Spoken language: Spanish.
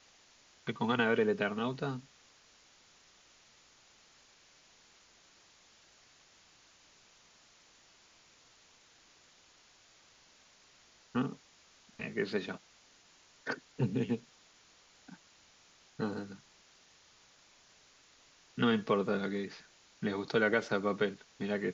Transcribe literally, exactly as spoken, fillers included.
Estoy con ganas de ver el Eternauta. ¿No? Eh, qué sé yo. No, no me importa lo que dice. Les gustó La Casa de Papel. Mirá que